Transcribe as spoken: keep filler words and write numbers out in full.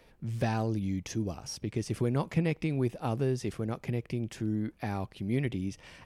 value to us. Because if we're not connecting with others, if we're not connecting to our communities,